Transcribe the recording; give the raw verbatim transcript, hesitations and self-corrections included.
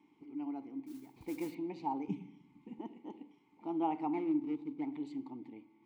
una hora de un día. Sé que sí me sale. Cuando a la cama yo entré, efectivamente les encontré.